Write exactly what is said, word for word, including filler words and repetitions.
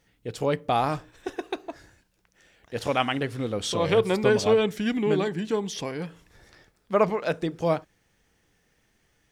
Jeg tror ikke bare... jeg tror, der er mange, der kan finde ud af at lave soja. Og her den anden dag, så er jeg en fire minutter lang video om soja. Hvad der på... At det, prøv at...